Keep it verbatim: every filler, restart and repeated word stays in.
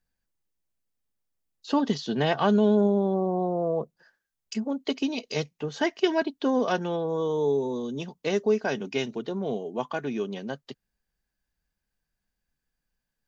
そうですね。あの、基本的に、えっと、最近割と、あの、にほ英語以外の言語でも分かるようにはなって